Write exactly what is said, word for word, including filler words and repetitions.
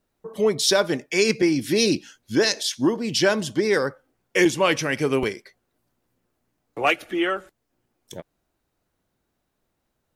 four point seven A B V. This Ruby Gems beer is my drink of the week. I liked beer.